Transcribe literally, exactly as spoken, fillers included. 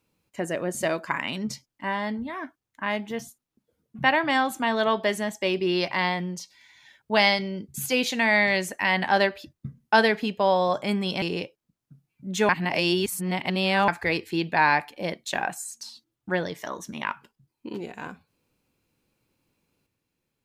because it was so kind. And yeah, I just Better Mail's my little business baby. And when stationers and other pe- other people in the join and you have great feedback, it just really fills me up. Yeah.